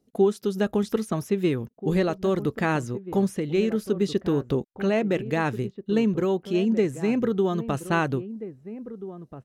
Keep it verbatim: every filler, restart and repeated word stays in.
Custos da construção civil. O relator do caso, conselheiro substituto Kleber Gave, lembrou que em dezembro do ano passado,